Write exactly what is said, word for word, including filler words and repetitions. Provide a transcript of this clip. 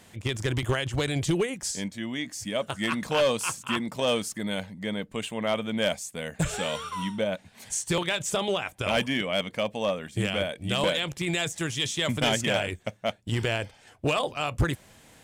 The kid's going to be graduating in two weeks. In two weeks, yep. Getting close. Getting close. Gonna gonna push one out of the nest there. So, you bet. Still got some left, though. I do. I have a couple others. You yeah. bet. You no bet. Empty nesters just yet for this guy. You bet. Well, uh, pretty...